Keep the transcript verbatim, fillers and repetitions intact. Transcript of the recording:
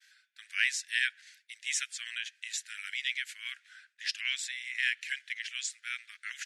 dann weiß er, in dieser Zone ist Lawinengefahr, die Straße könnte geschlossen werden, der